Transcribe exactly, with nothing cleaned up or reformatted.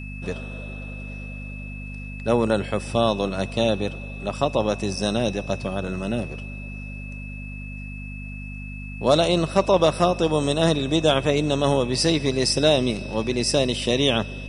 لولا الحفاظ الأكابر لخطبت الزنادقة على المنابر. ولئن خطب خاطب من أهل البدع فإنما هو بسيف الإسلام وبلسان الشريعة